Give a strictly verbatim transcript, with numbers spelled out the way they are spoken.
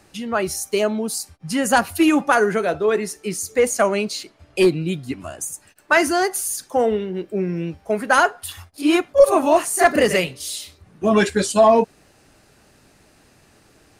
Hoje nós temos desafio para os jogadores, especialmente enigmas. Mas antes, com um convidado que, por favor, se apresente. Boa noite, pessoal.